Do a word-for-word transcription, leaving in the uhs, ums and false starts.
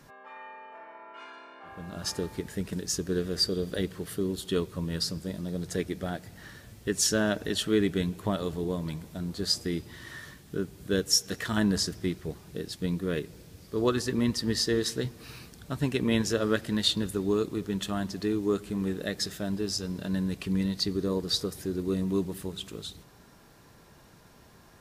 And I still keep thinking it's a bit of a sort of April Fool's joke on me or something, and they're going to take it back. It's uh, it's really been quite overwhelming, and just the, the that's the kindness of people. It's been great. But what does it mean to me seriously? I think it means that a recognition of the work we've been trying to do, working with ex-offenders and, and in the community with all the stuff through the William Wilberforce Trust.